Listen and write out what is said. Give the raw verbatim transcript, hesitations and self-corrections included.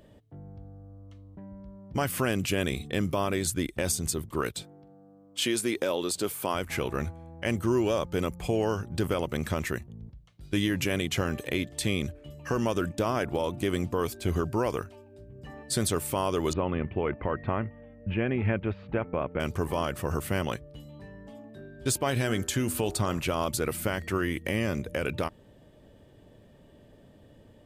My friend Jenny embodies the essence of grit. She is the eldest of five children and grew up in a poor, developing country. The year Jenny turned eighteen, her mother died while giving birth to her brother. Since her father was only employed part-time, Jenny had to step up and provide for her family. Despite having two full-time jobs at a factory and at a doctor,